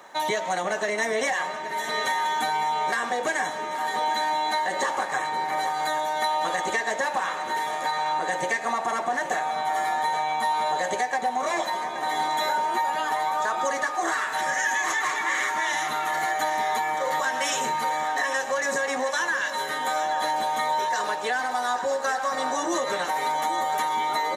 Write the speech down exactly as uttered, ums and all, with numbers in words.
Tiap mana-mana kali nabi dia nampai benar capa kan maka tika ka capa maka tika ka para penata maka tika ka jamuru sapuri takura tuh pandi nangga goli usah di butana tika makirana mangapu ka atau mimburu kena